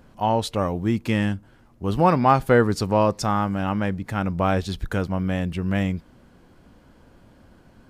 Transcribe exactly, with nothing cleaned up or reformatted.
All-Star Weekend was one of my favorites of all time, and I may be kind of biased just because my man Jermaine